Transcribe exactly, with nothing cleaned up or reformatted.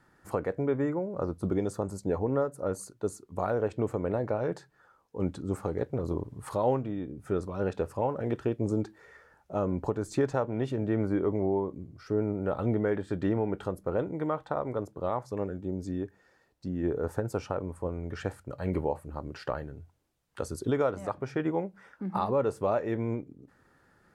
Suffragettenbewegung, also zu Beginn des zwanzigsten Jahrhunderts, als das Wahlrecht nur für Männer galt und Suffragetten, also Frauen, die für das Wahlrecht der Frauen eingetreten sind, ähm, protestiert haben, nicht indem sie irgendwo schön eine angemeldete Demo mit Transparenten gemacht haben, ganz brav, sondern indem sie die äh, Fensterscheiben von Geschäften eingeworfen haben mit Steinen. Das ist illegal, das ja. ist Sachbeschädigung, mhm. aber das war eben